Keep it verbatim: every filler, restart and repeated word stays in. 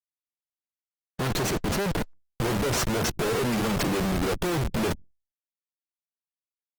În ce se vorbesc despre emigranții de migratori,